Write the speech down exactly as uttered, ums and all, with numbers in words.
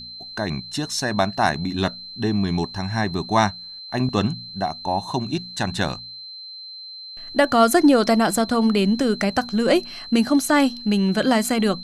cảnh chiếc xe bán tải bị lật đêm mười một tháng hai vừa qua, anh Tuấn đã có không ít trăn trở. Đã có rất nhiều tai nạn giao thông đến từ cái tặc lưỡi, mình không say, mình vẫn lái xe được.